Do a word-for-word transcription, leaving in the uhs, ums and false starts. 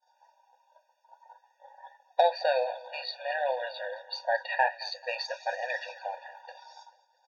Also, these mineral reserves are taxed based upon energy content.